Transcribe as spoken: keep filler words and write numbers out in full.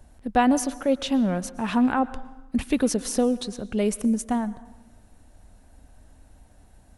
The banners of great generals are hung up, and figures of soldiers are placed in the stand.